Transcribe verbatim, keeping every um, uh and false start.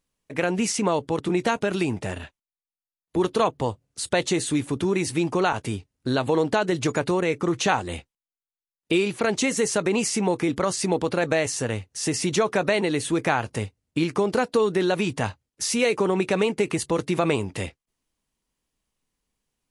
Grandissima opportunità per l'Inter. Purtroppo, specie sui futuri svincolati, la volontà del giocatore è cruciale. E il francese sa benissimo che il prossimo potrebbe essere, se si gioca bene le sue carte, il contratto della vita, sia economicamente che sportivamente.